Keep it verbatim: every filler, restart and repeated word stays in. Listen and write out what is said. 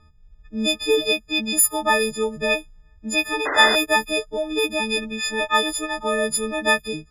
নেত্রীর একটি ডিসকভারি যোগ দেয়, যেখানে তারা তাকে পণ্ডিত জ্ঞানের বিষয়ে আলোচনা করার জন্য ডাকে।